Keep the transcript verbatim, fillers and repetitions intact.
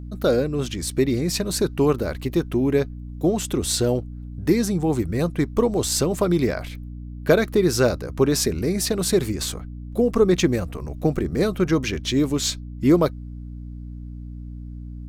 anos de experiência no setor da arquitetura, construção, desenvolvimento e promoção familiar. Caracterizada por excelência no serviço, comprometimento no cumprimento de objetivos e uma